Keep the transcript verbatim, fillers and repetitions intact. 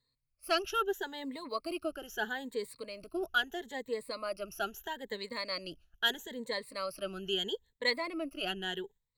సంక్షోభ సమయంలో ఒకరికొకరు సహాయం చేసుకునేందుకు అంతర్జాతీయ సమాజం సంస్థాగత విధానాన్ని అనుసరించాల్సిన అవసరం ఉంది అని ప్రధానమంత్రి అన్నారు.